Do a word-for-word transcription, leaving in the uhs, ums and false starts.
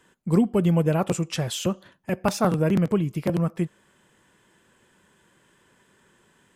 Gruppo di moderato successo, è passato da rime politiche ad un atteggiamento